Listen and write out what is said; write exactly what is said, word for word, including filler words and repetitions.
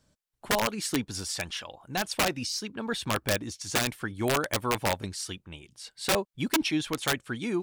Quality sleep is essential, and that's why the Sleep Number Smart Bed is designed for your ever-evolving sleep needs. So you can choose what's right for you